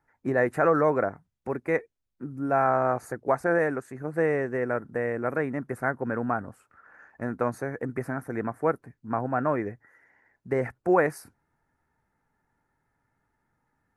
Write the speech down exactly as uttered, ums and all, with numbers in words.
Y la dicha lo logra, porque las secuaces de los hijos de, de la, de la reina empiezan a comer humanos. Entonces empiezan a salir más fuertes, más humanoides. Después,